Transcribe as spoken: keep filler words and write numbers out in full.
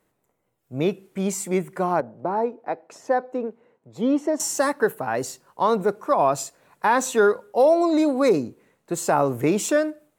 Make peace with God by accepting Jesus' sacrifice on the cross as your only way to salvation